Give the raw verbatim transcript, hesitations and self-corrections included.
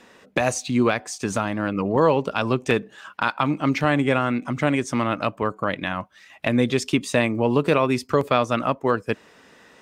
best U X designer in the world. I looked at, I, I'm, I'm trying to get on, I'm trying to get someone on Upwork right now. And they just keep saying, well, look at all these profiles on Upwork that